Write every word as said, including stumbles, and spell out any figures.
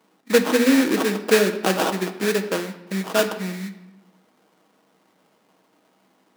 But to me it was good as she was beautiful, and said to him,